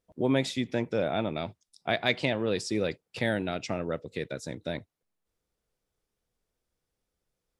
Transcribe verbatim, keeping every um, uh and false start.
What makes you think that? I don't know. I, I can't really see like Karen not trying to replicate that same thing.